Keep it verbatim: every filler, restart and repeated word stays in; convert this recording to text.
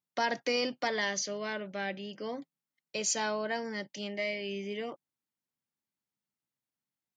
Parte del Palazzo Barbarigo es ahora una tienda de vidrio